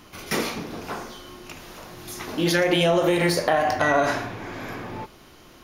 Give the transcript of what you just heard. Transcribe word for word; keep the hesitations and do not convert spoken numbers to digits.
These are the elevators at uh,